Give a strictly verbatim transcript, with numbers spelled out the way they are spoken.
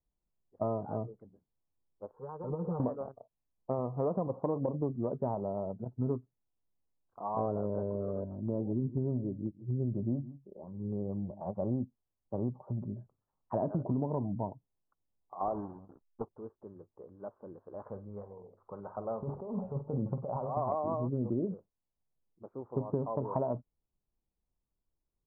اه اه. عادي كده. بس في حاجات انا دلوقتي كتير حلوة. اه انا دلوقتي بتفرج برضو دلوقتي على بلاك ميرور. اه لا بلاك ميرور. آه نازلين سيزون جديد، سيزون جديد يعني غريب، غريب خالص جدا. حلقاتهم كلهم اغرب من بعض. اه البلوت تويست اللي بت... اللفة اللي في الآخر دي يعني في كل حلقة. شفت شفت ال- شفت اي اه حلقه في اه اه السيزون الجديد؟ شفت. بشوفه مع شفت شفت أصحابي والله. الحلقه